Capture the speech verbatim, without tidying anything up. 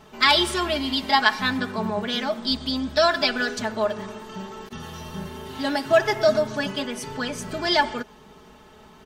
Ahí sobreviví trabajando como obrero y pintor de brocha gorda. Lo mejor de todo fue que después tuve la oportunidad